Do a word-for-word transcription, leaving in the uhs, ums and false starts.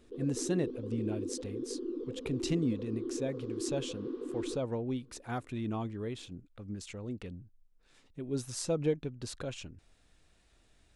in the Senate of the United States, which continued in executive session for several weeks after the inauguration of Mister Lincoln. It was the subject of discussion.